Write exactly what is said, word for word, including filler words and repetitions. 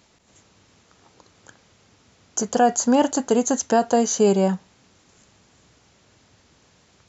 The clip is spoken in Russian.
тетрадь смерти тридцать пятая серия